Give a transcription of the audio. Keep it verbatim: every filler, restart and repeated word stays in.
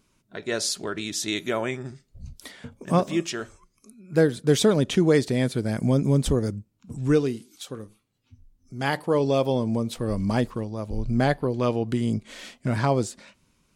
I guess, where do you see it going in well, the future? There's there's certainly two ways to answer that. One one sort of a really sort of macro level and one sort of a micro level. Macro level being, you know, how is